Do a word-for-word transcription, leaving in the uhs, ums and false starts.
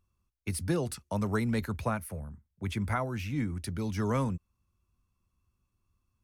It's built on the Rainmaker platform, which empowers you to build your own